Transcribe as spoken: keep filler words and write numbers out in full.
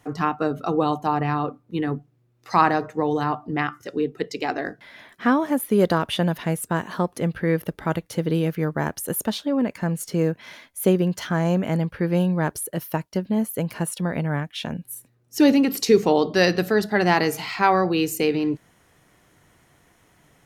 on top of a well thought out, you know, product rollout map that we had put together. How has the adoption of HighSpot helped improve the productivity of your reps, especially when it comes to saving time and improving reps' effectiveness in customer interactions? So I think it's twofold. The the first part of that is how are we saving